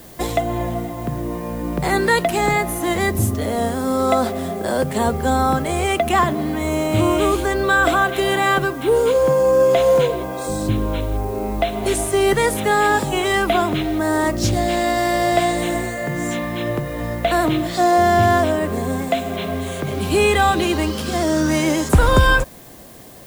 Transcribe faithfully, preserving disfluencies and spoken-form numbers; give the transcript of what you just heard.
and I can't sit still. Look how gone it got me. Who knew that my heart could have a bruise? You see this scar here on my chest. I'm hurting, and he don't even care. It's